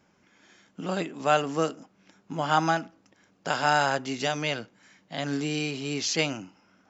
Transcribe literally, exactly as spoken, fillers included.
Lloyd Valberg, Mohamed Taha Haji Jamil and Lee Hee Seng